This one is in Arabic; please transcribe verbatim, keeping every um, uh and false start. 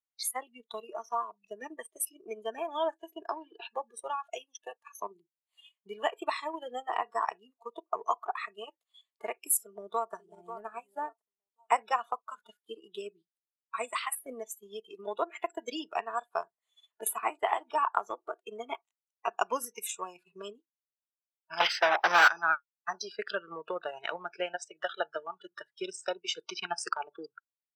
سلبي بطريقه صعب. زمان بستسلم، من زمان وانا بستسلم قوي للاحباط بسرعه في اي مشكله تحصل لي. دلوقتي بحاول ان انا ارجع اجيب كتب او اقرا حاجات تركز في الموضوع ده، يعني انا عايزه ارجع افكر تفكير ايجابي، عايزه احسن نفسيتي. الموضوع محتاج تدريب انا عارفه، بس عايزه ارجع اظبط ان انا ابقى بوزيتيف شويه. فاهماني؟ عارفه انا انا عندي فكره للموضوع ده، يعني اول ما تلاقي نفسك داخله في دوامه التفكير السلبي شتتي نفسك على طول.